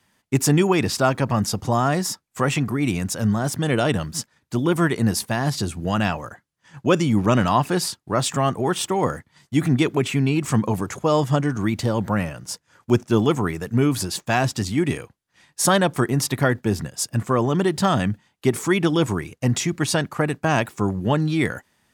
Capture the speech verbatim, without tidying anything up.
It's a new way to stock up on supplies, fresh ingredients, and last-minute items delivered in as fast as one hour. Whether you run an office, restaurant, or store, you can get what you need from over twelve hundred retail brands with delivery that moves as fast as you do. Sign up for Instacart Business, and for a limited time, get free delivery and two percent credit back for one year.